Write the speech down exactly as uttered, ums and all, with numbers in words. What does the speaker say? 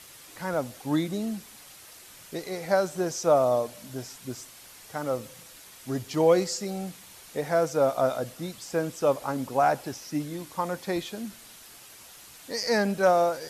kind of greeting. It, it has this uh, this this kind of rejoicing. It has a, a, a deep sense of "I'm glad to see you" connotation. And uh,